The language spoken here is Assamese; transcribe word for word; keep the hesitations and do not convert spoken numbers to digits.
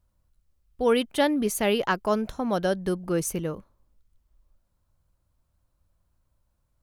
পৰিত্ৰাণ বিচাৰি আকণ্ঠ মদত ডুব গৈছিলোঁ